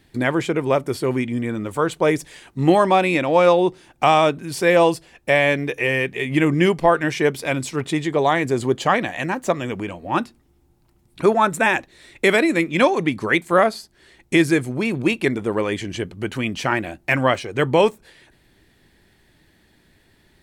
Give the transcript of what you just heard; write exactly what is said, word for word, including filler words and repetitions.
Never should have left the Soviet Union in the first place. More money in oil uh, sales and, it, you know, new partnerships and strategic alliances with China. And that's something that we don't want. Who wants that? If anything, you know what would be great for us is if we weakened the relationship between China and Russia. They're both